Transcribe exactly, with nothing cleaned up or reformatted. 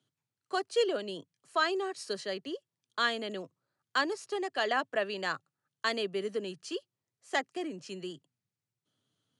కొచ్చిలోని fine arts society ఆయనను అనుష్టన కళా ప్రవీణ అనే బిరుదును ఇచ్చి సత్కరించింది.